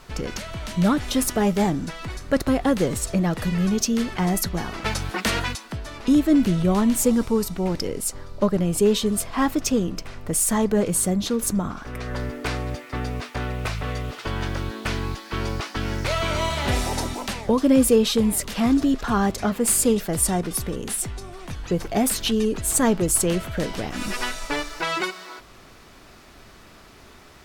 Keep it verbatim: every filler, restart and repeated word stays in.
not just by them, but by others in our community as well. Even beyond Singapore's borders, organizations have attained the Cyber Essentials mark. Organizations can be part of a safer cyberspace with S G CyberSafe program.